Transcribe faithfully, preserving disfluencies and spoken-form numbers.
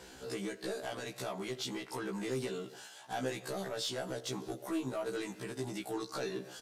எட்ட அமெரிக்கா முயற்சி மேற்கொள்ளும் நிலையில் அமெரிக்கா, ரஷ்யா மற்றும் உக்ரைன் நாடுகளின் பிரதிநிதி குழுக்கள்